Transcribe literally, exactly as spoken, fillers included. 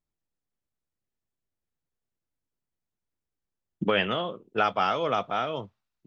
Bueno, la pago, la pago.